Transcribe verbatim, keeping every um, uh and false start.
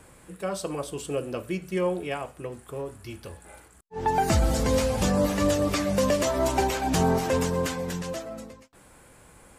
ka sa mga susunod na video i-upload ko dito.